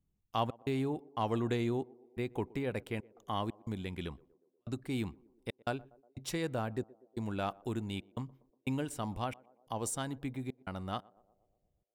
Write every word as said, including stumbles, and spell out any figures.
അവന്റെയോ അവളുടെയോ നേരെ കൊട്ടിയടക്കേണ്ട ആവശ്യമില്ലെങ്കിലും പതുക്കെയും എന്നാൽ നിശ്ചയദാർഢ്യത്തോടെയുമുള്ള ഒരു നീക്കം നിങ്ങൾ സംഭാഷണം അവസാനിപ്പിക്കുകയാണെന്ന